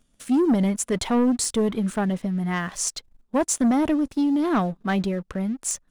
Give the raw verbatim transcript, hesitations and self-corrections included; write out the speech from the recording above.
In a few minutes the toad stood in front of him and asked, "What's the matter with you now, my dear Prince?"